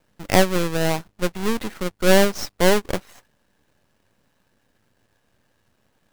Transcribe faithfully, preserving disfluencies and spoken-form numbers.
Everywhere the beautiful girls spoke of